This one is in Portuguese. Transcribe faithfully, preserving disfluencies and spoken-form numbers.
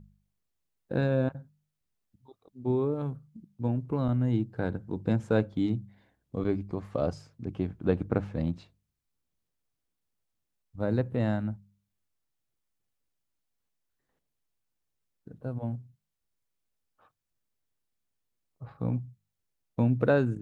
É, boa, bom plano aí, cara. Vou pensar aqui, vou ver o que que eu faço daqui, daqui pra frente. Vale a pena. Tá bom. Foi um, foi um prazer.